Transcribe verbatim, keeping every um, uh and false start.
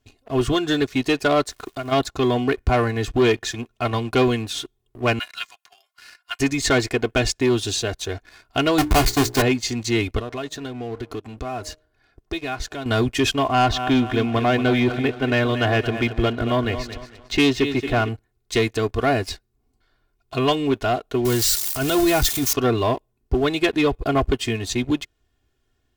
I was wondering if you did article, an article on Rick Parry and his works and, and ongoings when at Liverpool, and did he try to get the best deals, et cetera. I know he passed us to H and G, but I'd like to know more of the good and bad. Big ask, I know, just not ask Googling when I know you can hit the nail on the head and be blunt and honest. Cheers if you can, J. Dobred. Along with that, there was, I know we ask you for a lot, but when you get the op- an opportunity, would you